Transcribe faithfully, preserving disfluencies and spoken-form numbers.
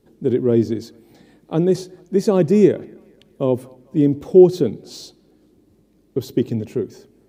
that it raises. And this, this idea of the importance of speaking the truth.